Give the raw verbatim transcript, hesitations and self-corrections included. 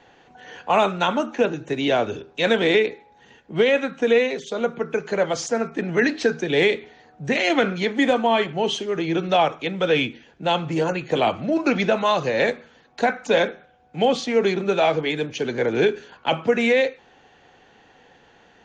ஆனால் நமக்கு அது தெரியாது. எனவே வேதத்திலே சொல்லப்பட்டிருக்கிற வசனத்தின் வெளிச்சத்திலே தேவன் எவ்விதமாய் மோசேயோடு இருந்தார் என்பதை நாம் தியானிக்கலாம். மூன்று விதமாக கர்த்தர் மோசேயோடு இருந்ததாக வேதம் சொல்கிறது. அப்படியே